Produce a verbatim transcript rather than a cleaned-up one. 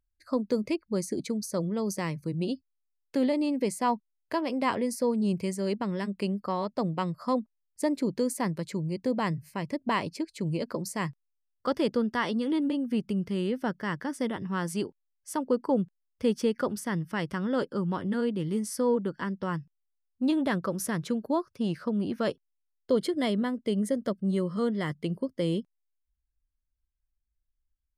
không tương thích với sự chung sống lâu dài với Mỹ. Từ Lenin về sau, các lãnh đạo Liên Xô nhìn thế giới bằng lăng kính có tổng bằng không, dân chủ tư sản và chủ nghĩa tư bản phải thất bại trước chủ nghĩa cộng sản. Có thể tồn tại những liên minh vì tình thế và cả các giai đoạn hòa dịu, song cuối cùng, thể chế cộng sản phải thắng lợi ở mọi nơi để Liên Xô được an toàn. Nhưng Đảng Cộng sản Trung Quốc thì không nghĩ vậy. Tổ chức này mang tính dân tộc nhiều hơn là tính quốc tế.